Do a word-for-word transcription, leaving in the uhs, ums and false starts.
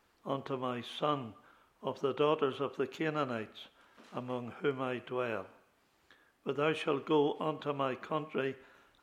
unto my son of the daughters of the Canaanites, among whom I dwell. But thou shalt go unto my country,